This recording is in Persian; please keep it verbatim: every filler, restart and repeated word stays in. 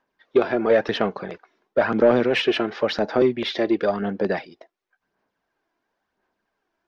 یا حمایتشان کنید. به همراه رشدشان فرصت‌های بیشتری به آنان بدهید.